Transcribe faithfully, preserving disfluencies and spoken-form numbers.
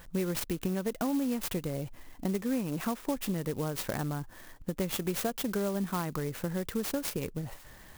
We were speaking of it only yesterday, and agreeing how fortunate it was for Emma that there should be such a girl in Highbury for her to associate with.